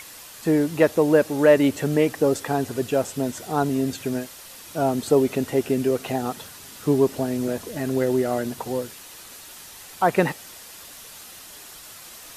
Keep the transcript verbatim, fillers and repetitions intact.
to get the lip ready to make those kinds of adjustments on the instrument, um, so we can take into account who we're playing with and where we are in the chord. I can